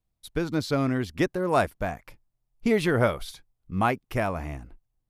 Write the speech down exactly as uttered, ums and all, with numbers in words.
business owners get their life back. Here's your host, Mike Callahan.